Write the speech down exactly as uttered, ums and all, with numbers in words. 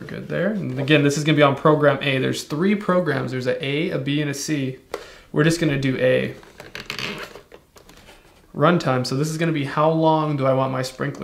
Good there. And again, this is going to be on program A. There's three programs. There's an A, a B, and a C. We're just going to do A. Runtime. So this is going to be how long do I want my sprinkler